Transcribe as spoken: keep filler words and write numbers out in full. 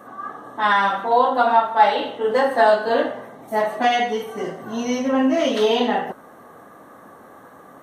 four comma five to the circle. That's why this is. This is A.